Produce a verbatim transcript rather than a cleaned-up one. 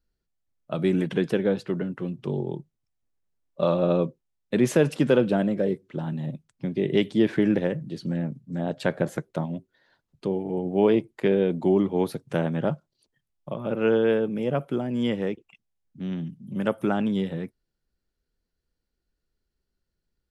अभी लिटरेचर का स्टूडेंट हूँ तो रिसर्च की तरफ जाने का एक प्लान है, क्योंकि एक ये फील्ड है जिसमें मैं अच्छा कर सकता हूँ। तो वो एक गोल हो सकता है मेरा। और मेरा प्लान ये है कि- हम्म मेरा प्लान ये है।